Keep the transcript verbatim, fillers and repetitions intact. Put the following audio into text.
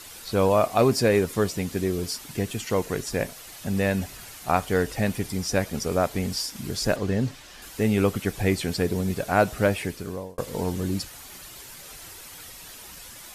So uh, I would say the first thing to do is get your stroke rate set, and then after ten fifteen seconds of that being you're settled in, then you look at your pacer and say, do we need to add pressure to the rower or release